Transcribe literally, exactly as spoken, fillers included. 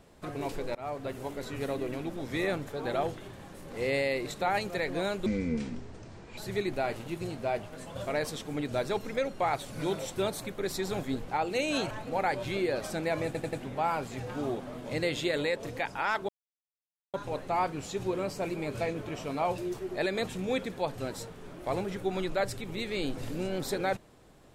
Tribunal Federal, da Advocacia Geral da União, do Governo Federal, é, está entregando civilidade, dignidade para essas comunidades. É o primeiro passo de outros tantos que precisam vir. Além moradia, saneamento básico, energia elétrica, água potável, segurança alimentar e nutricional, elementos muito importantes. Falamos de comunidades que vivem num cenário